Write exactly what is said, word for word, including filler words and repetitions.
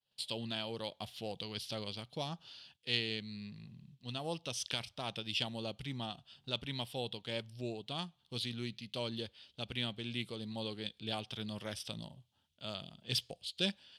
costa un euro a foto questa cosa qua, e una volta scartata diciamo la prima, la prima foto che è vuota, così lui ti toglie la prima pellicola in modo che le altre non restano uh, esposte,